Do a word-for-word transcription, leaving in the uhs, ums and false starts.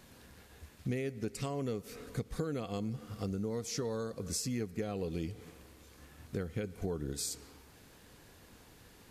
made the town of Capernaum on the north shore of the Sea of Galilee their headquarters.